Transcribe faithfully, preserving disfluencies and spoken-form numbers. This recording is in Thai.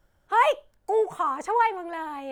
เฮ้ยกูขอช่วยมึงเลย